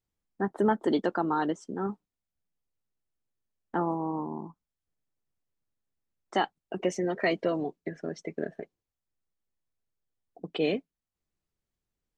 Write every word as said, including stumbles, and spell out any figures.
夏祭りとかもあるしな。おー。じゃあ、私の回答も予想してください。OK？